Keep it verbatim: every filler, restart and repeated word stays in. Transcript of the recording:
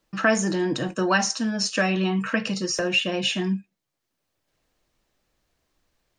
President of the Western Australian Cricket Association.